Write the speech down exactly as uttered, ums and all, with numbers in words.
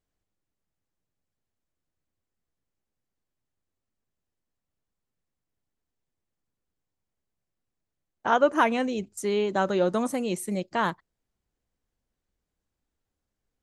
나도 당연히 있지. 나도 여동생이 있으니까